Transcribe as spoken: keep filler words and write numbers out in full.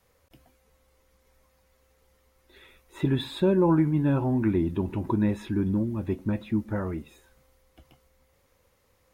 C'est le seul enlumineur anglais dont on connaisse le nom avec Matthew Paris.